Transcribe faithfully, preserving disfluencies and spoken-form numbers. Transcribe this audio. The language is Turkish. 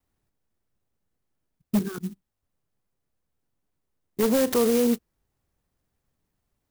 Hı hı. Evet, oraya